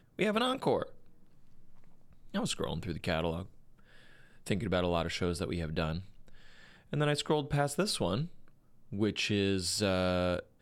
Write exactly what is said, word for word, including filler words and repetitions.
we have an encore. I was scrolling through the catalog, thinking about a lot of shows that we have done. And then I scrolled past this one, which is uh,